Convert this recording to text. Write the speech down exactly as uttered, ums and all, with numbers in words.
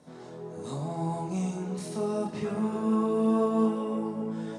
Longing for pure